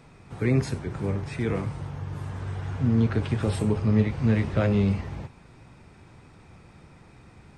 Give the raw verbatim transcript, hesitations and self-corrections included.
В принципе, квартира. Никаких особых нареканий